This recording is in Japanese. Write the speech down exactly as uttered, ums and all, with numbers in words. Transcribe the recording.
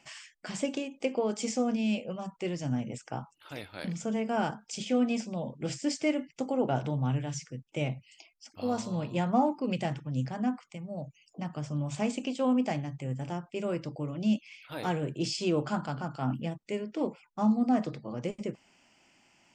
化石ってこう地層に埋まってるじゃないですか。はいはい。でもそれが地表にその露出しているところがどうもあるらしくって、そこはそのあ山奥みたいなところに行かなくても、なんかその採石場みたいになってるだだっ広いところにあ、はい。ある石をカンカンカンカンやってると、アンモナイトとかが出て